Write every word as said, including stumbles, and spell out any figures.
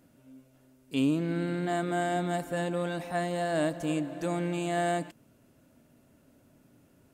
إنما مثل الحياة الدنيا